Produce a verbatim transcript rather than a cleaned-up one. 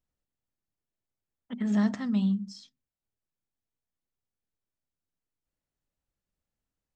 Exatamente.